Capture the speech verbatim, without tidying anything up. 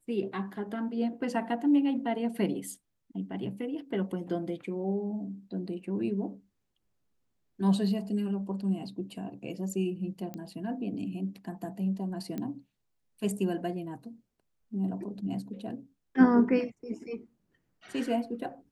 Sí, acá también, pues acá también hay varias ferias. Hay varias ferias, pero pues donde yo, donde yo vivo, no sé si has tenido la oportunidad de escuchar, que es así internacional, viene gente, cantante internacional, Festival Vallenato. ¿Tenido la oportunidad de escuchar? Ah, ok, sí, sí. Sí, se ha escuchado.